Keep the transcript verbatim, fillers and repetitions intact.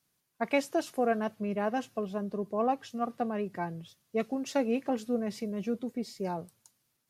Aquestes foren admirades pels antropòlegs nord-americans i aconseguí que els donessin ajut oficial.